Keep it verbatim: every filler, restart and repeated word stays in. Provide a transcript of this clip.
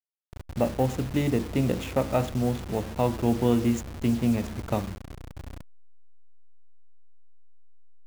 But possibly the thing that struck us most was how global this thinking has become.